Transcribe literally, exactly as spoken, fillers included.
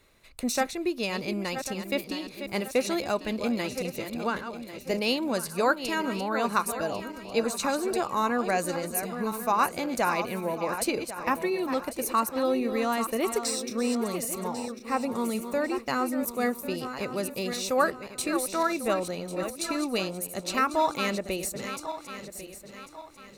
Construction began in nineteen fifty and officially opened in nineteen fifty-one. The name was Yorktown Memorial Hospital. It was chosen to honor residents who fought and died in World War Two. After you look at this hospital, you realize that it's extremely small. Having only thirty thousand square feet, it was a short, two-story building with two wings, a chapel, and a basement.